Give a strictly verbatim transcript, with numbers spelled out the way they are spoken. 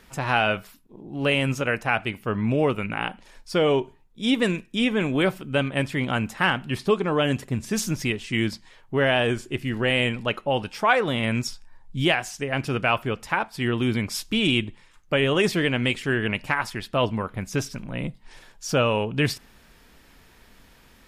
to have lands that are tapping for more than that. So even even with them entering untapped, you're still going to run into consistency issues. Whereas if you ran like all the tri-lands, yes, they enter the battlefield tapped, so you're losing speed, but at least you're going to make sure you're going to cast your spells more consistently. So there's